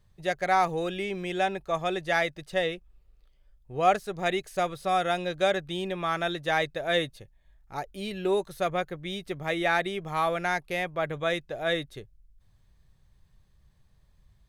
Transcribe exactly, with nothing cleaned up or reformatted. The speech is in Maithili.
जकरा होली मिलन कहल जाइत छै, वर्ष भरिक सबसँ रङगर दिन मानल जाइत अछि आ ई लोकसभक बीच भैआरी भावनाकेँ बढ़बैत अछि।